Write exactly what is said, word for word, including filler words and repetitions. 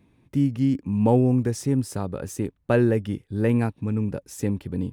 ꯇꯤꯒꯤ ꯃꯑꯣꯡꯗ ꯁꯦꯝ ꯁꯥꯕ ꯑꯁꯤ ꯄꯜꯂꯒꯤ ꯂꯩꯉꯥꯛ ꯃꯅꯨꯡꯗ ꯁꯦꯝꯈꯤꯕꯅꯤ꯫